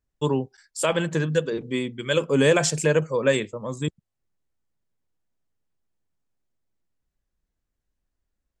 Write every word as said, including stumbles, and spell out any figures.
صعب ان انت تبدا ب- ب- بمبالغ قليله عشان تلاقي ربح قليل، فاهم قصدي؟